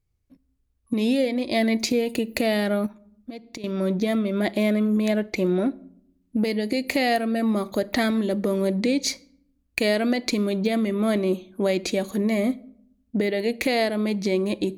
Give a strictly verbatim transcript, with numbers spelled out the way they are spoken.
Niye ni en tye ki kero me timo jami ma en mito timo, bedo ki kero me moko tam labongo dic, kero me timo jami moni wa ityekonne, bedo ki kero me jenge i